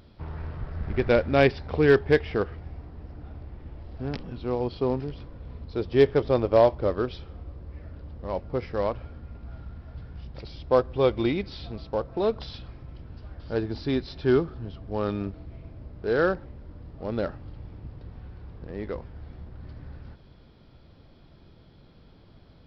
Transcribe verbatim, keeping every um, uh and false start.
you get that nice clear picture. Yeah, these are all the cylinders. It says Jacobs on the valve covers. They're all push rod. Spark plug leads and spark plugs. As you can see, it's two. There's one there, one there. There you go.